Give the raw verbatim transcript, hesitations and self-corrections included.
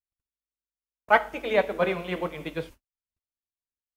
Practically, you have to worry only about integers.